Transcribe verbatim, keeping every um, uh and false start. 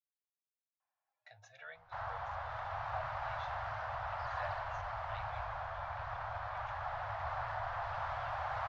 Considering the growth of the population, these settings may be removed in the future.